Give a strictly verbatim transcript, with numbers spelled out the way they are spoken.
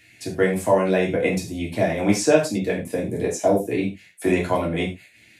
to bring foreign labour into the U K. And we certainly don't think that it's healthy for the economy